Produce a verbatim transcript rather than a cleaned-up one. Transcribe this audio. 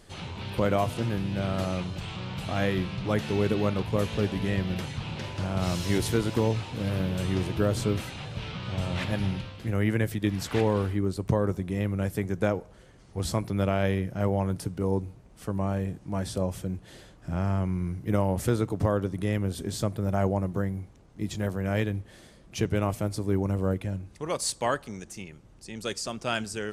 quite often, and um, I liked the way that Wendell Clark played the game. And um, he was physical, and he was aggressive, uh, and you know, even if he didn't score, he was a part of the game. And I think that that was something that I, I wanted to build for my myself. And um, you know, a physical part of the game is, is something that I want to bring each and every night and chip in offensively whenever I can. What about sparking the team? Seems like sometimes there